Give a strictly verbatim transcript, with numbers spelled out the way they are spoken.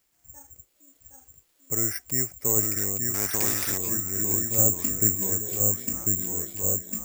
прыжки в Токио две тысячи девятнадцатый год